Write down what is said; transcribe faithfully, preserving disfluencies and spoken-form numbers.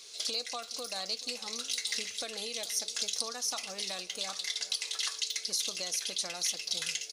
Clay pot को directly हम heat पर नहीं रख सकते, थोड़ा सा ऑयल डाल के आप इसको गैस पे चढ़ा सकते हैं।